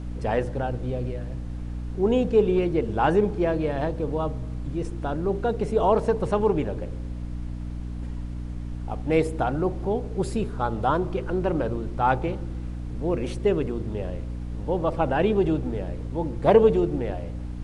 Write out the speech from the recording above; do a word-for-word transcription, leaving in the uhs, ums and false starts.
जायज़ करार दिया गया है, उन्हीं के लिए ये लाजिम किया गया है कि वो अब इस ताल्लुक़ का किसी और से तसव्वुर भी न करें, अपने इस ताल्लुक़ को उसी ख़ानदान के अंदर महदूद, ताकि वो रिश्ते वजूद में आए, वो वफ़ादारी वजूद में आए, वो घर वजूद में आए,